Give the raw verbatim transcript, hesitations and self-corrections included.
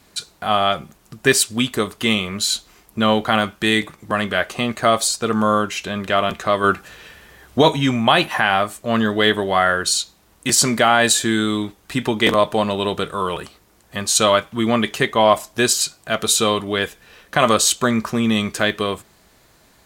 uh, this week of games, no kind of big running back handcuffs that emerged and got uncovered. What you might have on your waiver wires is some guys who people gave up on a little bit early. And so I, we wanted to kick off this episode with kind of a spring cleaning type of